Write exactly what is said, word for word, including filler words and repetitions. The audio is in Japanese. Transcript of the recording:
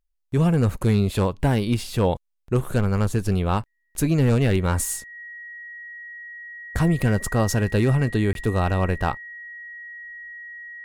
ヨハネの福音書だいいっ章ろくからなな節には次のようにあります。神から使わされたヨハネという人が現れた。